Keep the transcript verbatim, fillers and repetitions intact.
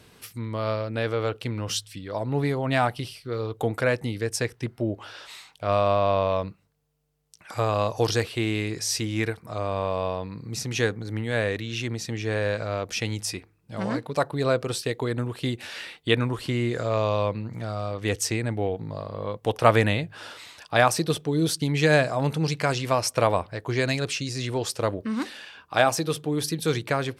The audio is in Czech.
ne ve velkém množství. Jo. A mluví o nějakých uh, konkrétních věcech typu uh, Uh, ořechy, sýr, uh, myslím, že zmiňuje rýži, myslím, že uh, pšenici. Jo? Mm-hmm. Jako takovýhle prostě jako jednoduchý, jednoduchý uh, uh, věci nebo uh, potraviny. A já si to spojuju s tím, že, a on tomu říká živá strava, jakože je nejlepší jíst živou stravu. Mm-hmm. A já si to spojuju s tím, co říká, že v